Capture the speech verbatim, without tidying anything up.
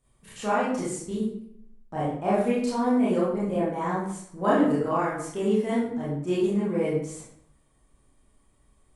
tried to speak, but every time they opened their mouths, one of the guards gave them a dig in the ribs.